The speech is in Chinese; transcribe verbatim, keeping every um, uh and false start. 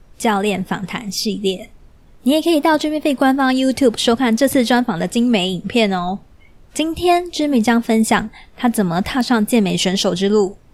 教练访谈系列。你也可以到 Jimmy Fake 官方 YouTube 收看这次专访的精美影片哦。今天 Jimmy 将分享他怎么踏上健美选手之路，